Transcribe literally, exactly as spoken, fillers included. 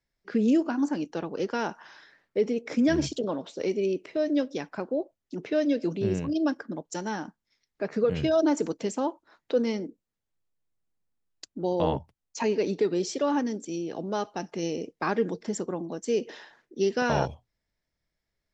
그 이유가 항상 있더라고. 애가 애들이 그냥 네. 싫은 건 없어. 애들이 표현력이 약하고 표현력이 우리 음. 성인만큼은 없잖아. 그러니까 그걸 음. 표현하지 못해서 또는 뭐 어. 자기가 이게 왜 싫어하는지 엄마 아빠한테 말을 못해서 그런 거지. 얘가 어.